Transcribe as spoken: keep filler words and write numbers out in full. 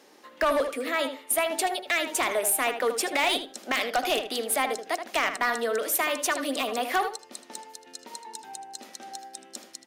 Cơ hội thứ hai dành cho những ai trả lời sai câu trước đây. Bạn có thể tìm ra được tất cả bao nhiêu lỗi sai trong hình ảnh này không?